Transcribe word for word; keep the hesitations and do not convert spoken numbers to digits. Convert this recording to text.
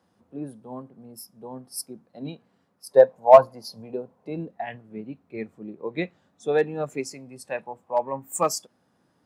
Please don't miss, don't skip any step. Watch this video till and very carefully. Okay, so when you are facing this type of problem, first